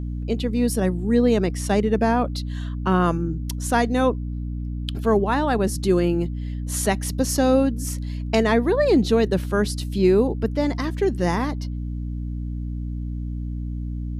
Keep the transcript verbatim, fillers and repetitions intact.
interviews that I really am excited about. Um, side note, for a while I was doing sex episodes, and I really enjoyed the first few, but then after that,